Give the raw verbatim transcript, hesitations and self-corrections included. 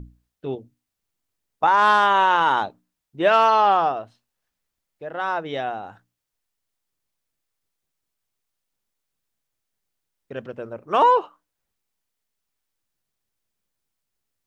Tú. ¡Pah! ¡Dios! ¡Qué rabia! ¿Quiere pretender? ¡No!